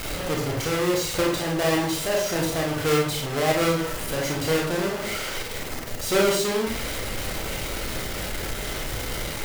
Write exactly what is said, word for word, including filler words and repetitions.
Is notorious for ten bombs, fast transponding codes, water, veteran territory. Saracen,